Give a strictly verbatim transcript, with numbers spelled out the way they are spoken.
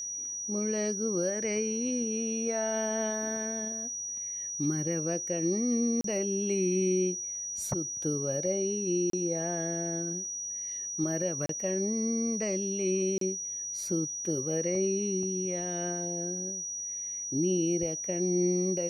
ಮುಳಗುವರಯ್ಯ ಮರವ ಕಂಡಲ್ಲಿ ಸುತ್ತುವರಯ್ಯ ಮರವ ಕಂಡಲ್ಲಿ ಸುತ್ತುವರಯ್ಯ ನೀರ ಕಂಡಲ್ಲಿ